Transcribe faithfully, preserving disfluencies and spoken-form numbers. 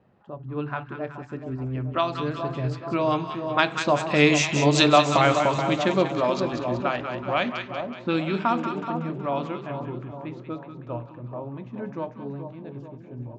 So you will have to access it using your browser such as Chrome, Microsoft Edge, Mozilla Firefox, whichever browser that you like, right? So you have to open your browser and go to facebook dot com. I will make sure to drop the link in the description box.